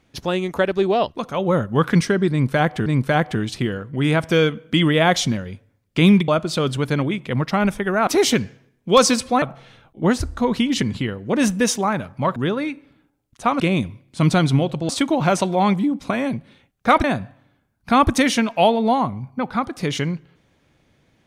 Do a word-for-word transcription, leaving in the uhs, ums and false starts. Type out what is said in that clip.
is playing incredibly well. Look, I'll wear it. We're contributing factor, factors here. We have to be reactionary. Game episodes within a week, and we're trying to figure out, Titian, what's his plan? Where's the cohesion here? What is this lineup? Mark, really? Thomas game. Sometimes multiple. Tuchel has a long view plan. Comp- competition all along. No, competition